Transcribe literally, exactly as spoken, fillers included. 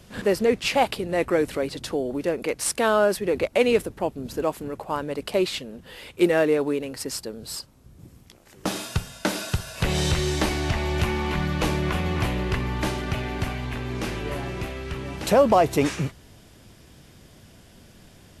There's no check in their growth rate at all. We don't get scours, we don't get any of the problems that often require medication in earlier weaning systems. Tail biting